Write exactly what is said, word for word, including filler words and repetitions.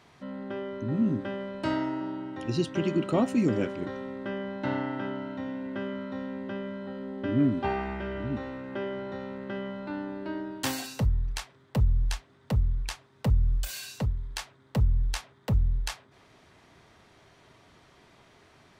Mm. This is pretty good coffee you have here. Mm. Mm.